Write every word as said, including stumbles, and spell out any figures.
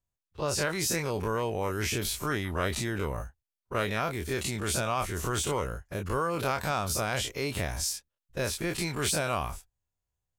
Plus, every single Burrow order ships free right to your door. Right now, get fifteen percent off your first order at burrow dot com slash A C A S T. That's fifteen percent off.